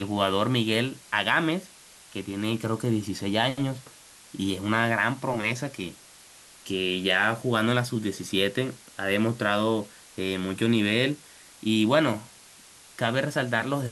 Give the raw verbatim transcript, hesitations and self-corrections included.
jugador Miguel Agames, que tiene creo que dieciséis años y es una gran promesa que, que ya jugando en la sub diecisiete ha demostrado eh, mucho nivel. Y bueno, cabe resaltar los